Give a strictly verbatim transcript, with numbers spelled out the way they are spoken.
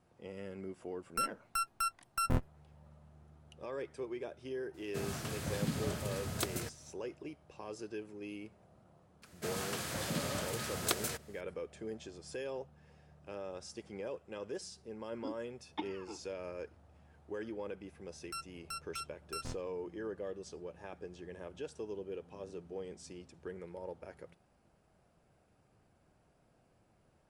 and move forward from there. Alright, so what we got here is an example of a slightly positively buoyant uh, submarine. We got about two inches of sail uh, sticking out. Now this, in my mind, is uh, where you want to be from a safety perspective. So irregardless of what happens, you're going to have just a little bit of positive buoyancy to bring the model back up.